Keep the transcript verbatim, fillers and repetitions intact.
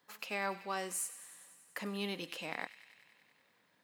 Care was community care.